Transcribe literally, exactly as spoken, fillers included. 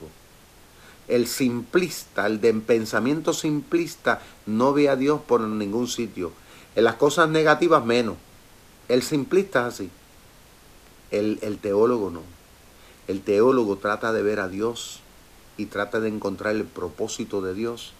El simplista, el de pensamiento simplista, no ve a Dios por ningún sitio. En las cosas negativas menos. El simplista es así. El, el teólogo no. El teólogo trata de ver a Dios y trata de encontrar el propósito de Dios